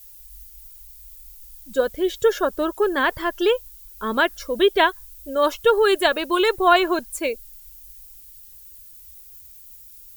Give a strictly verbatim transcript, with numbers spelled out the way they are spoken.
যথেষ্ট সতর্ক না থাকলে আমার ছবিটা নষ্ট হয়ে যাবে বলে ভয় হচ্ছে।